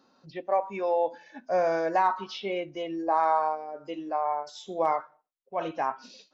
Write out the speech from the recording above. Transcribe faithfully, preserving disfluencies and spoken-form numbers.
raggiunge proprio eh, l'apice della, della sua qualità.